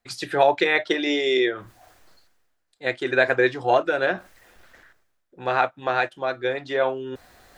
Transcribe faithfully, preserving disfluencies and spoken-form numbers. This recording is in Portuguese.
Steve Hawking é aquele... É aquele da cadeira de roda, né? O Mahatma Gandhi é um...